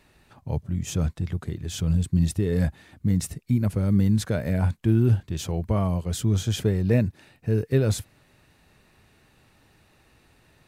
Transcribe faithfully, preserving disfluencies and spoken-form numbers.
oplyser det lokale sundhedsministerie. Mindst enogfyrre mennesker er døde. Det sårbare og ressourcesvage land havde ellers